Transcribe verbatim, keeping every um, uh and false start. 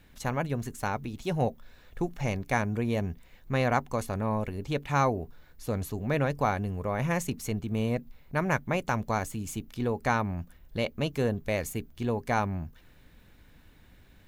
ชั้นมัธยมศึกษาปีที่หกทุกแผนการเรียนไม่รับกศนหรือเทียบเท่าส่วนสูงไม่น้อยกว่าหนึ่งร้อยห้าสิบเซนติเมตรน้ำหนักไม่ต่ำกว่าสี่สิบกิโลกรัมและไม่เกินแปดสิบกิโลกรัม